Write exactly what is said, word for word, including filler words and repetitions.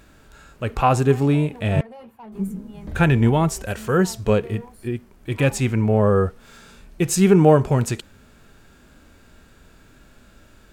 like positively and kind of nuanced at first, but it, it, it gets even more, it's even more important to